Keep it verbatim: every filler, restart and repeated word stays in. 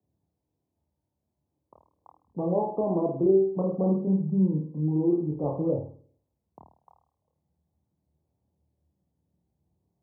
Mangoka mabre manis-manis tinggi ngulu nikahue.